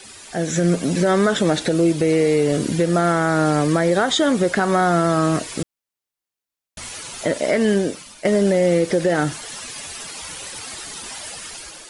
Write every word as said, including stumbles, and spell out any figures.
אז זה, זה ממש ממש תלוי במה מה יראה שם וכמה... אין, אין, אתה יודע,